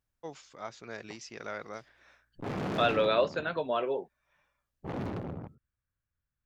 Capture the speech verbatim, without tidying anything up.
Uf, hace una delicia, la verdad. Malogado suena como algo